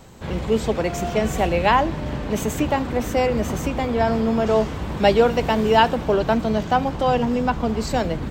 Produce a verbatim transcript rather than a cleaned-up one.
incluso por exigencia legal, necesitan crecer y necesitan llevar un número mayor de candidatos, por lo tanto no estamos todos en las mismas condiciones.